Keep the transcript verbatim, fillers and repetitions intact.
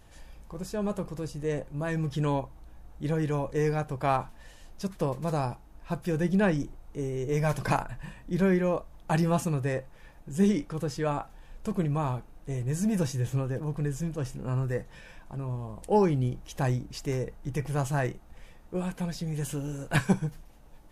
今年はまた今年で前向きのいろいろ映画とか、ちょっとまだ発表できない、えー、映画とかいろいろありますので、ぜひ今年は特にまあ、えー、ネズミ年ですので、僕ネズミ年なので、あのー、大いに期待していてください。うわ楽しみです